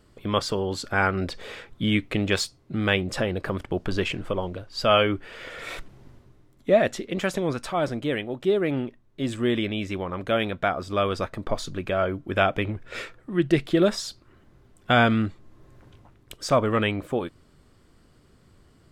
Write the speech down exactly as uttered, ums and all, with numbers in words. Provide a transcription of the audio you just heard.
your muscles, and you can just maintain a comfortable position for longer. So yeah, it's interesting ones are tyres and gearing. Well, gearing is really an easy one. I'm going about as low as I can possibly go without being ridiculous. Um, so I'll be running forty